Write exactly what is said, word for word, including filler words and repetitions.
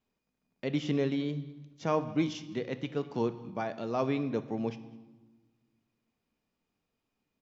Additionally, Chow breached the ethical code by allowing the promotion